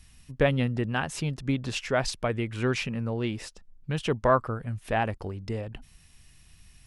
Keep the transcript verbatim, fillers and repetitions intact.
Benyon did not seem to be distressed by the exertion in the least. Mister Barker emphatically did.